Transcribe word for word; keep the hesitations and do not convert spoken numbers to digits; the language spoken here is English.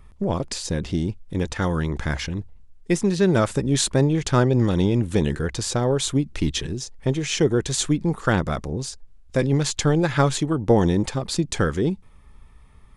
"What," said he, in a towering passion, "isn't it enough that you spend your time and money in vinegar to sour sweet peaches, and your sugar to sweeten crab-apples, that you must turn the house you were born in topsy-turvy?"